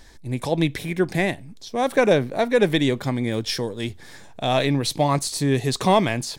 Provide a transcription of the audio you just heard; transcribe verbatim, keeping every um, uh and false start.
and he called me Peter Pan. So I've got a I've got a video coming out shortly uh, in response to his comments.